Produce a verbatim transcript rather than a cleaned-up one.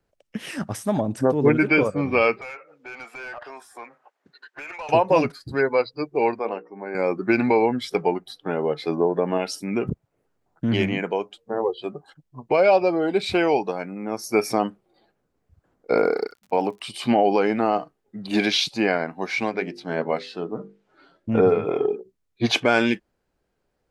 Aslında mantıklı olabilir bu Napoli'desin arada. zaten. Denize yakınsın. Benim babam Çok balık mantıklı. tutmaya başladı da oradan aklıma geldi. Benim babam işte balık tutmaya başladı. O da Mersin'de. Hı Yeni hı. yeni balık tutmaya başladı. Bayağı da böyle şey oldu hani nasıl desem e, balık tutma olayına girişti yani. Hoşuna da gitmeye başladı. Hı E, hı. hiç benlik